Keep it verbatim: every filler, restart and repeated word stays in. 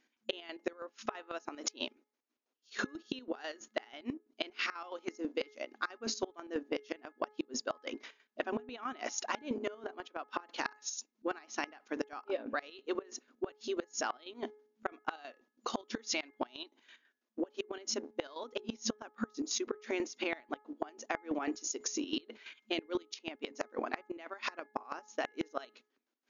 and there were five of us on the team. Who he was then and how his vision, I was sold on the vision of what he was building. If I'm going to be honest, I didn't know that much about podcasts when I signed up for the job, yeah. right? It was what he was selling from a culture standpoint, what he wanted to build, and he's still that person, super transparent, like wants everyone to succeed and really champions everyone. I've never had a boss that is like,